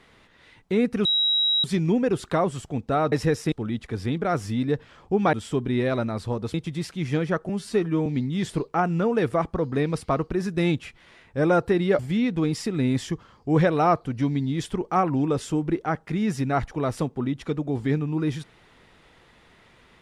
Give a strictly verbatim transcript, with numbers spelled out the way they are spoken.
Entre os inúmeros causos contados nas recentes políticas em Brasília, o mais sobre ela nas rodas diz que Janja aconselhou o ministro a não levar problemas para o presidente. Ela teria ouvido em silêncio o relato de um ministro a Lula sobre a crise na articulação política do governo no legislativo.